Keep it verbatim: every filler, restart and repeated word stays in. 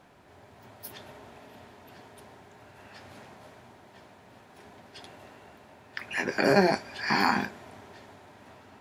Uh, uh,